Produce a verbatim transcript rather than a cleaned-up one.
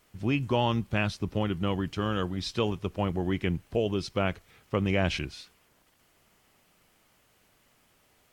Have we gone past the point of no return, or are we still at the point where we can pull this back from the ashes?